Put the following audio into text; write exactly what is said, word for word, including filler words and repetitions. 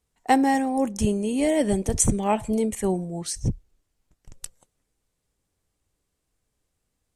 Amaru ur d-yenni ara ad anta-tt temɣart-nni mm tewmust.